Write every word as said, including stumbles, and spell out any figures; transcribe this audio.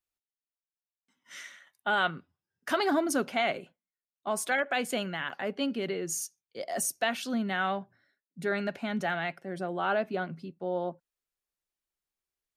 Um, coming home is okay. I'll start by saying that. I think it is, especially now during the pandemic, there's a lot of young people